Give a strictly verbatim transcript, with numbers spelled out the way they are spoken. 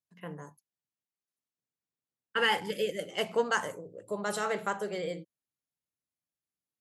Che è andato. Vabbè, e e e comba combaciava il fatto che